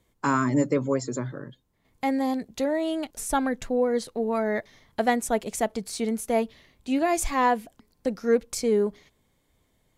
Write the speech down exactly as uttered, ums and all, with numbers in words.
uh, and that their voices are heard. And then during summer tours or events like Accepted Students Day, do you guys have the group to